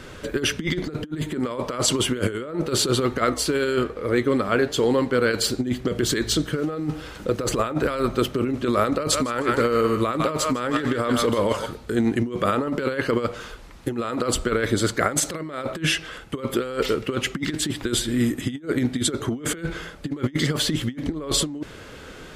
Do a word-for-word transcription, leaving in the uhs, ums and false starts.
spiegelt natürlich genau das, was wir hören, dass also ganze regionale Zonen bereits nicht mehr besetzen können. Das, Land, das berühmte Landarztmangel, der Landarztmangel, wir haben es aber auch in, im urbanen Bereich, aber im Landarztbereich ist es ganz dramatisch. Dort, äh, dort spiegelt sich das hier in dieser Kurve, die man wirklich auf sich wirken lassen muss.